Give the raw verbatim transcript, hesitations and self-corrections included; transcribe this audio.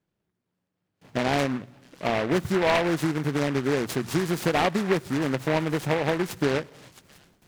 And I am uh, with you always, even to the end of the age. So Jesus said, I'll be with you in the form of this Holy Spirit.